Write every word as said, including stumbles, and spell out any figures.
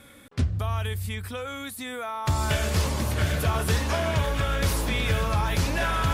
But if you close your eyes, does it almost feel like now?